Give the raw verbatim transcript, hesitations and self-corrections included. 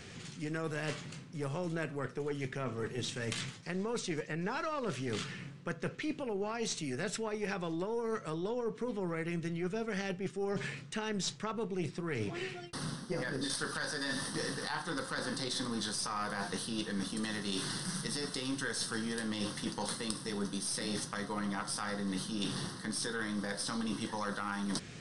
you know that your whole network, the way you cover it, is fake. And most of you, and not all of you, but the people are wise to you. That's why you have a lower a lower approval rating than you've ever had before, times probably three. Yeah, Mister President, after the presentation we just saw about the heat and the humidity, is it dangerous for you to make people think they would be safe by going outside in the heat, considering that so many people are dying?